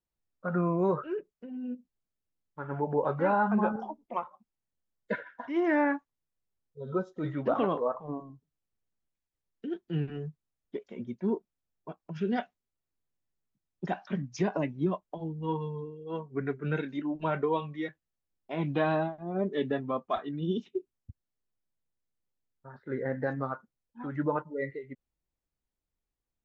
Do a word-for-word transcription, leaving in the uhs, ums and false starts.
Aduh, Mm-mm. mana bobo Makanya agama. agak kompleks. Iya. Ya, gue setuju Itu banget kalau loh. kalau mm-mm. kayak kayak gitu, mak- maksudnya nggak kerja lagi ya Allah, bener-bener di rumah doang dia. Edan, Edan bapak ini. Asli edan banget. Setuju banget gue yang kayak gitu.